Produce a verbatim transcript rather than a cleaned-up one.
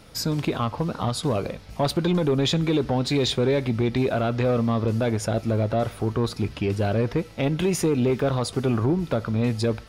से उनकी आंखों में आंसू आ गए। हॉस्पिटल में डोनेशन के लिए पहुंची ऐश्वर्या की बेटी आराध्या और मां वृंदा के साथ लगातार फोटोज क्लिक किए जा रहे थे। एंट्री से लेकर हॉस्पिटल रूम तक में जब